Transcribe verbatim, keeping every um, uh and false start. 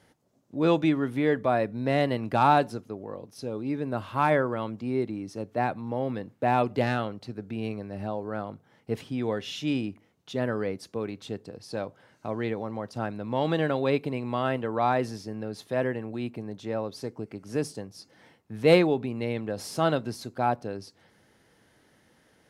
will be revered by men and gods of the world. So even the higher realm deities at that moment bow down to the being in the hell realm if he or she generates bodhicitta. So I'll read it one more time. The moment an awakening mind arises in those fettered and weak in the jail of cyclic existence, they will be named a son of the Sukatas,